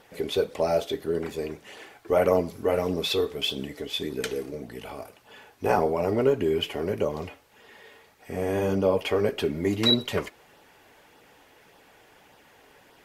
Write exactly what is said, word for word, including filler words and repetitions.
You can set plastic or anything right on, right on the surface, and you can see that it won't get hot. Now what I'm going to do is turn it on, and I'll turn it to medium temperature.